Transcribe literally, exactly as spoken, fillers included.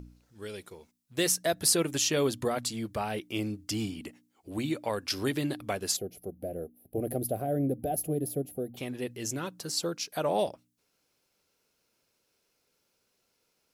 Really cool. This episode of the show is brought to you by Indeed. We are driven by the search for better. But when it comes to hiring, the best way to search for a candidate is not to search at all.